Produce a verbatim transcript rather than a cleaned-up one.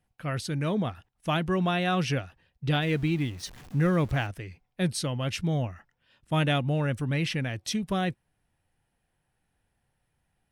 carcinoma, fibromyalgia, diabetes, neuropathy, and so much more. Find out more information at two five